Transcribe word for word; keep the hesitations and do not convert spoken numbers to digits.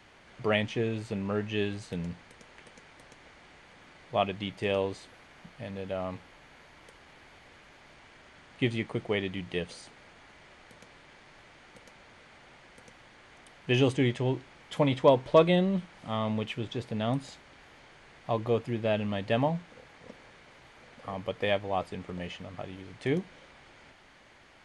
branches and merges and a lot of details, and it um, gives you a quick way to do diffs. Visual Studio twenty twelve plugin, um, which was just announced. I'll go through that in my demo, um, but they have lots of information on how to use it too.